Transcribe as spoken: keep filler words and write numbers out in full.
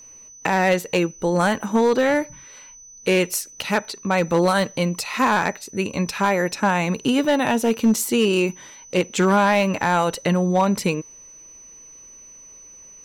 As a blunt holder, it's kept my blunt intact the entire time, even as I can see it drying out and wanting.